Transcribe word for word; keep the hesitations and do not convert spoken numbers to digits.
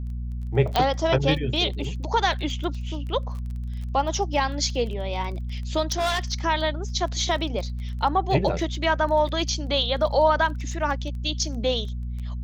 Mektup evet evet yani bir üst, bu kadar üslupsuzluk bana çok yanlış geliyor yani. Sonuç olarak çıkarlarınız çatışabilir. Ama bu Neden? o kötü bir adam olduğu için değil ya da o adam küfürü hak ettiği için değil.